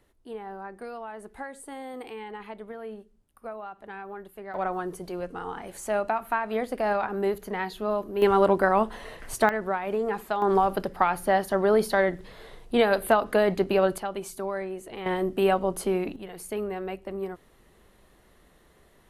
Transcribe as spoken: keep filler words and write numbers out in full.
you know, I grew a lot as a person, and I had to really grow up, and I wanted to figure out what I wanted to do with my life. So about five years ago, I moved to Nashville. Me and my little girl started writing. I fell in love with the process. I really started, you know, it felt good to be able to tell these stories and be able to, you know, sing them, make them, you know.